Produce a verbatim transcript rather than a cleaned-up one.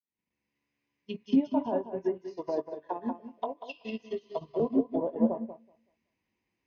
Die Tiere halten sich, soweit bekannt, ausschließlich am Boden oder im Wasser.